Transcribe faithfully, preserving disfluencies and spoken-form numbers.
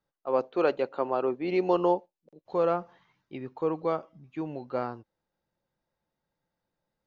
abaturage akamaro birimo no gukora ibikorwa by umuganda